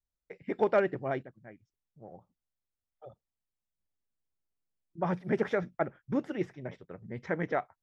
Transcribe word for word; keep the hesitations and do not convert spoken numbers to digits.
へこたれてもらいたくないです。もう、まあ、めちゃくちゃ、あの、物理好きな人ったらめちゃめちゃ